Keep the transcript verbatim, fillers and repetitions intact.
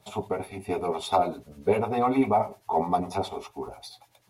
superficie dorsal verde oliva con manchas oscuras.